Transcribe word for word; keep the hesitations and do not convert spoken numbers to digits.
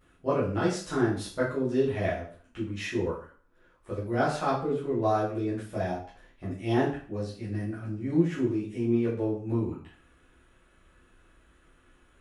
What a nice time Speckle did have, to be sure, for the grasshoppers were lively and fat, and Ant was in an unusually amiable mood.